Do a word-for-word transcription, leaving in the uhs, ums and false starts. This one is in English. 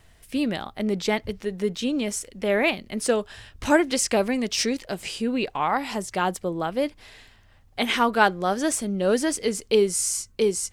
female and the, gen- the the genius therein. And so part of discovering the truth of who we are as God's beloved and how God loves us and knows us is is is